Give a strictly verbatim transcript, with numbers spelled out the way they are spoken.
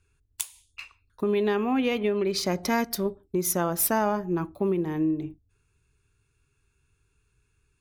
kumi na moja jumlisha tatu ni sawasawa na kumi na nne.